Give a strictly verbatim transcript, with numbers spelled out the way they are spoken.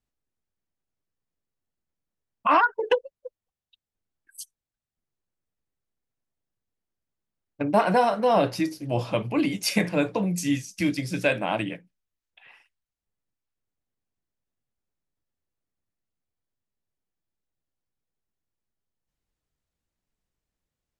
啊，那那那，其实我很不理解他的动机究竟是在哪里啊。